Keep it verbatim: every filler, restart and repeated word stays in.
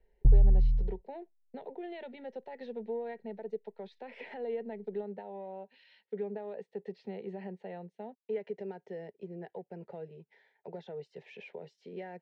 Kupujemy na situ druku. No ogólnie robimy to tak, żeby było jak najbardziej po kosztach, ale jednak wyglądało, wyglądało estetycznie i zachęcająco. I jakie tematy inne Open Calli ogłaszałyście w przyszłości? Jak